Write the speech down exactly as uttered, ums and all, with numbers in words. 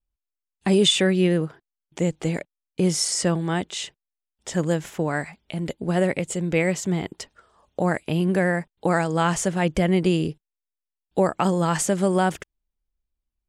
I assure you that there is so much to live for, and whether it's embarrassment or anger or a loss of identity or a loss of a loved